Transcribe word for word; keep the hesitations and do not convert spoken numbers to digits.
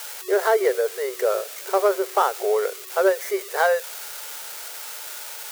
因为他演的是一个，他算是法国人，他在戏他在